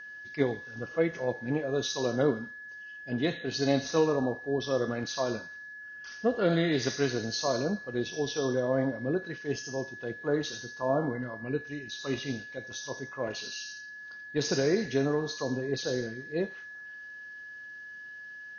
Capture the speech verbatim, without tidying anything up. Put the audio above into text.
killed, and the fate of many others still unknown, and yet President Cyril Ramaphosa remains silent. Not only is the President silent, but is also allowing a military festival to take place at a time when our military is facing a catastrophic crisis. Yesterday, generals from the S A F